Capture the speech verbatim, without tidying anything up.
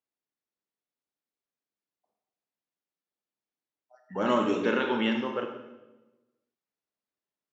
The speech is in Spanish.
Bueno, yo te recomiendo, per-